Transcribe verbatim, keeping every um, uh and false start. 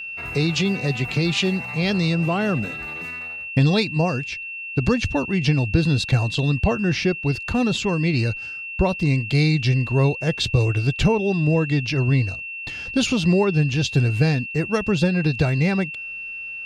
aging, education, and the environment. In late March, the Bridgeport Regional Business Council, in partnership with Connoisseur Media, brought the Engage and Grow Expo to the Total Mortgage Arena. This was more than just an event. It represented a dynamic